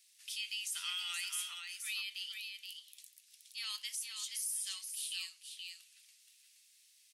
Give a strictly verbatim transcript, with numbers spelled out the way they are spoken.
Kitty's eyes, how pretty. Yo, this is just so cute.